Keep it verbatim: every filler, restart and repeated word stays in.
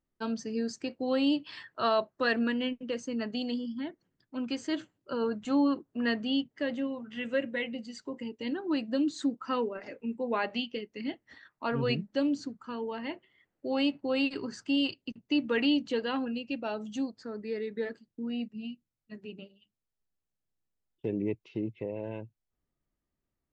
एकदम सही। उसके कोई परमानेंट ऐसे नदी नहीं है। उनके सिर्फ अ, जो नदी का जो रिवर बेड जिसको कहते हैं ना, वो एकदम सूखा हुआ है, उनको वादी कहते हैं। और वो हम्म। एकदम सूखा हुआ है। कोई कोई उसकी इतनी बड़ी जगह होने के बावजूद सऊदी अरेबिया की कोई भी नदी नहीं है। चलिए ठीक है।